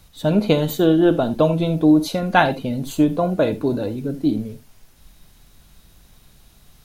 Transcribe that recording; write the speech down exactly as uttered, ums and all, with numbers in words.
神田是日本东京都千代田区东北部的一个地名。